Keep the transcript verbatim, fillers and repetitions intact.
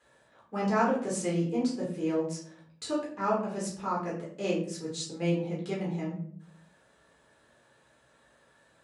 went out of the city into the fields, took out of his pocket the eggs which the maiden had given him,